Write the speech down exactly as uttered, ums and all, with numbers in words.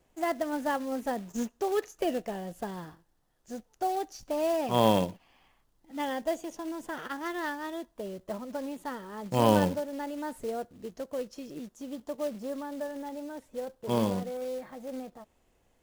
だってもさ、もうさ、ずっと落ちてるからさ、ずっと落ちて、うん、だから私そのさ、上がる上がるって言って本当にさ、じゅうまんドルになりますよ、ビットコイン 1, いちビットコインじゅうまんドルになりますよって言われ始めた、